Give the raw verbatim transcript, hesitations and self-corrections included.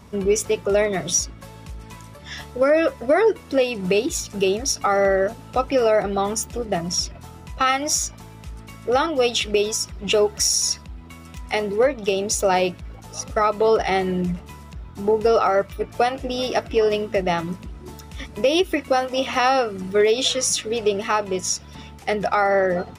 linguistic learners. Word play-based games are popular among students. Puns, language-based jokes, and word games like Scrabble and Boogle are frequently appealing to them. They frequently have voracious reading habits and are